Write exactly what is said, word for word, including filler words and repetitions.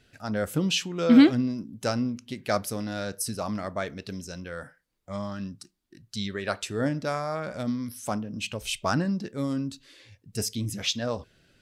an der Filmschule mhm. und dann gab es so eine Zusammenarbeit mit dem Sender. Und die Redakteurin da ähm, fanden den Stoff spannend und das ging sehr schnell.